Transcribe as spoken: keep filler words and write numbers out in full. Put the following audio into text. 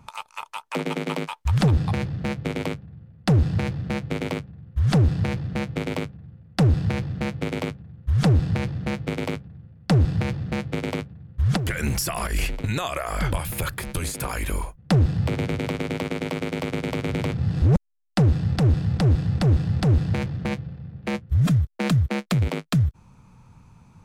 Kenzai Nara Perfecto Stylo.